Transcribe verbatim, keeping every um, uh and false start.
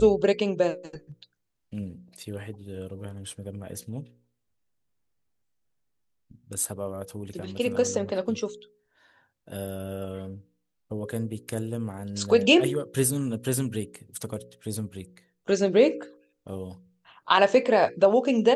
شفتوا بريكنج باد؟ مم. في واحد ربع انا مش مجمع اسمه، بس هبقى ابعتهولك طب عامة احكي لي اول القصه لما يمكن اكون اشوفه. شفته. آه هو كان بيتكلم عن سكويد جيم. ايوه بريزون بريزون بريك، افتكرت بريزون بريك. بريزن بريك. اه. على فكره ذا ووكينج